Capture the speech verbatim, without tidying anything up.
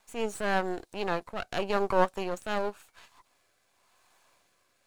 This is, um, you know, quite a young author yourself.